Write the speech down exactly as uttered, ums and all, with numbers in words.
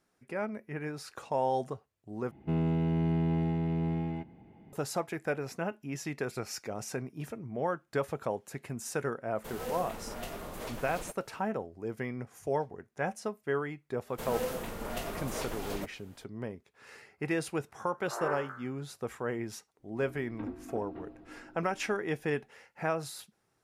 Again, it is called Live. The subject that is not easy to discuss and even more difficult to consider after loss. And that's the title, Living Forward. That's a very difficult consideration to make. It is with purpose that I use the phrase living forward. I'm not sure if it has